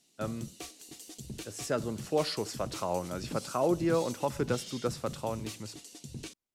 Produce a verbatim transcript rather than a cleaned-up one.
ähm, das ist ja so ein Vorschussvertrauen. Also ich vertraue dir und hoffe, dass du das Vertrauen nicht missbrauchst.